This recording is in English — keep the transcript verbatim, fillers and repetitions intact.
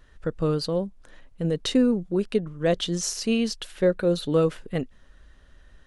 proposal, and the two wicked wretches seized Ferko's loaf and